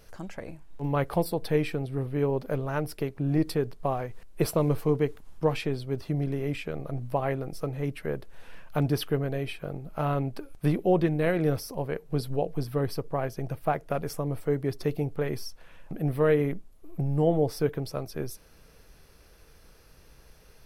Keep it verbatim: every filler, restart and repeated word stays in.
country. My consultations revealed a landscape littered by Islamophobic brushes with humiliation and violence and hatred and discrimination. And the ordinariness of it was what was very surprising, the fact that Islamophobia is taking place in very normal circumstances.